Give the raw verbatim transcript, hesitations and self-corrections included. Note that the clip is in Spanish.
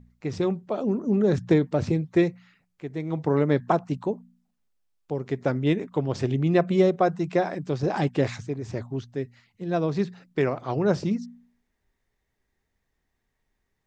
que sea un, un, un este, paciente que tenga un problema hepático, porque también como se elimina vía hepática, entonces hay que hacer ese ajuste en la dosis, pero aún así